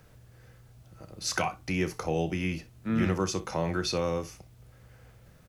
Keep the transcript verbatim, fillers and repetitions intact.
uh, Scott D. of Colby, mm. Universal Congress of.